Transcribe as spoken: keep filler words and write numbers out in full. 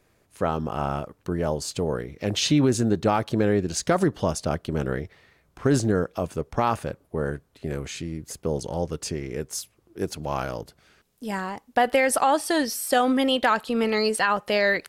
from uh, Brielle's story. And she was in the documentary, the Discovery Plus documentary, Prisoner of the Prophet, where, you know, she spills all the tea. It's it's wild. Yeah, but there's also so many documentaries out there.